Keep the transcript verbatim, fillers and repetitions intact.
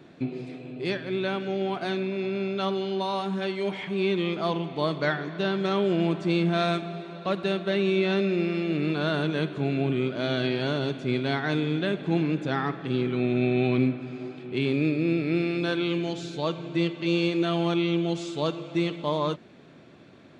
اعلموا أن الله يحيي الأرض بعد موتها قد بينا لكم الآيات لعلكم تعقلون إن المصدقين والمصدقات